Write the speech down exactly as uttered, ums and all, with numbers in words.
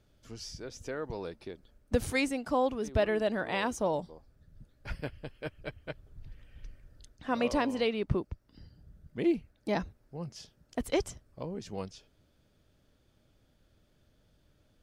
It was, that's terrible, that kid. The freezing cold was hey, better than her asshole. How many oh. times a day do you poop? Me? Yeah. Once. That's it? Always once.